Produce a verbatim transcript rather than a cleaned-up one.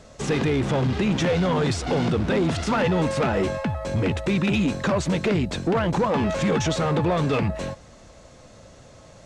C D von D J Noise und dem Dave zweihundertzwei. Mit B B E, Cosmic Gate, Rank One, Future Sound of London.